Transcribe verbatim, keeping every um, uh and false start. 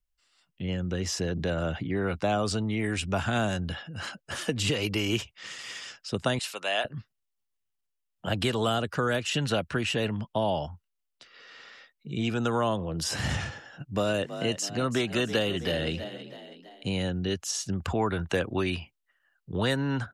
And they said, uh, you're a thousand years behind, J D. So thanks for that. I get a lot of corrections. I appreciate them all, even the wrong ones. But, but it's uh, going to be a good day today. Day. And it's important that we win